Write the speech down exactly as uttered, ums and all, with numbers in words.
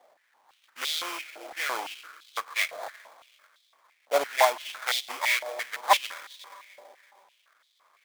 Mary carried the Christ. That is why she called the Ark of the Covenant.